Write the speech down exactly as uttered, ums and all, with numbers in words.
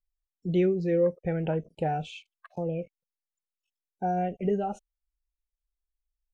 div zero payment type cash order, and it is asked